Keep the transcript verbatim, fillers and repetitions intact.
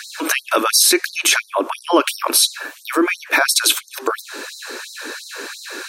something of a sickly child by all accounts. Never mind past his fourth birthday.